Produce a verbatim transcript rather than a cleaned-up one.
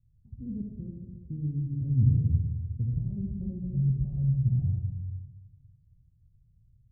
After the first series ended, the content of the podcast